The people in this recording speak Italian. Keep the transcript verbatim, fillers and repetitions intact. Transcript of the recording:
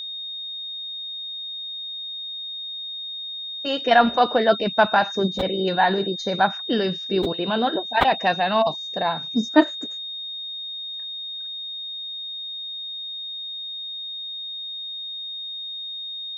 Sì, che era un po' quello che papà suggeriva. Lui diceva, fallo in Friuli, ma non lo fare a casa nostra.